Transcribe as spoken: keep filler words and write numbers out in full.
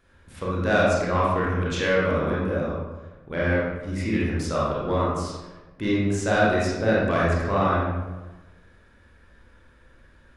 from the desk and offered him a chair by the window, where he seated himself at once, being sadly spent by his climb.